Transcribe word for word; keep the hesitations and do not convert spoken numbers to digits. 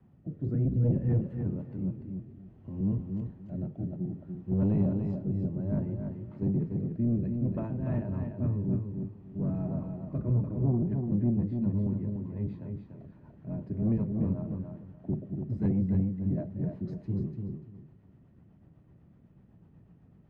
uku zaidi ya elfu thelathini. Mhm. Anakuwa mwalea aliyesa mayai zaidi ya thelathini, lakini baadaye ana mpango wa mpaka mwaka huu elfu mbili na ishirini na moja kuisha. Anategemea kuwa na kuku zaidi ya elfu sitini.